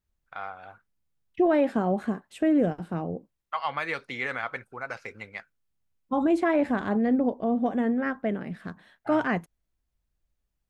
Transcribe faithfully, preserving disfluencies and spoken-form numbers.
อ่าช่วยเขาค่ะช่วยเหลือเขาต้องเอาไม้เรียวตีได้ไหมครับเป็นครูนาฏศิลป์อย่างเงี้ยอ๋อไม่ใช่ค่ะอันนั้นโหโหนั้นมากไปหน่อยค่ะก็อาจอ่า